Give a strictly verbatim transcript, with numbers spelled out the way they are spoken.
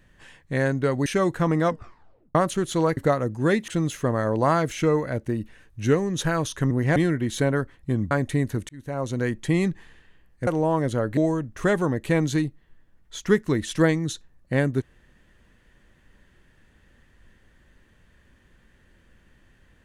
And uh, we show coming up, Concert Select. We've got a great questions from our live show at the Jones House Community Center in nineteenth of two thousand eighteen. And along as our board, Trevor McKenzie, Strictly Strings, and the